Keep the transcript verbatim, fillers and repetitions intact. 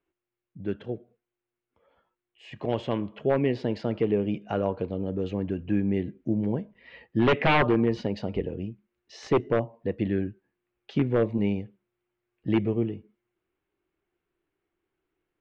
de trop. Tu consommes trois mille cinq cents calories alors que tu en as besoin de deux mille ou moins. L'écart de mille cinq cents calories, ce n'est pas la pilule qui va venir les brûler.